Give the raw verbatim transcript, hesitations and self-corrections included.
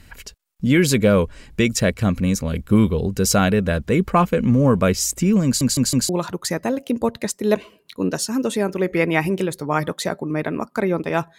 Years ago, big tech companies like Google decided that they profit more by stealing kuulahduksia tällekin podcastille, kun tässähän tosiaan tuli pieniä henkilöstövaihdoksia, kun meidän makkarijuontaja